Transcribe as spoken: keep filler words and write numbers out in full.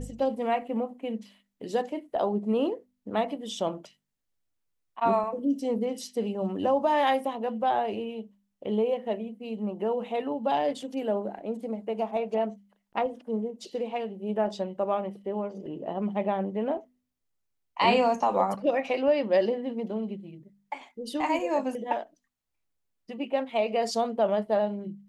بس تاخدي معاكي ممكن جاكيت او اتنين معاكي في الشنطة، اه وتبتدي تنزلي تشتريهم. لو بقى عايزة حاجات بقى ايه اللي هي خريفي ان الجو حلو بقى، شوفي لو انت محتاجة حاجة، عايزة تنزلي تشتري حاجة جديدة، عشان طبعا الصور اهم حاجة عندنا ان ايوه طبعا. الصور حلوة، يبقى لازم هدوم جديدة. وشوفي ايوه بقى بالظبط. كده، شوفي كام حاجة، شنطة مثلا